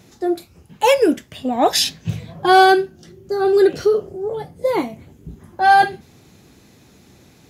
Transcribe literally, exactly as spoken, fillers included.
stamped Ennard plush um, that I'm going to put right there. Um,